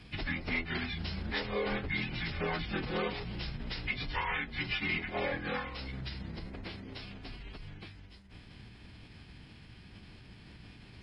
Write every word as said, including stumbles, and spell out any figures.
It's time to keep on out.